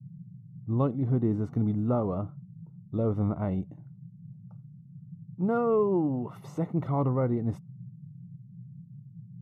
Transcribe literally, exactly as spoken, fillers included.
The likelihood is it's going to be lower, lower than the eight. No! Second card already, and it's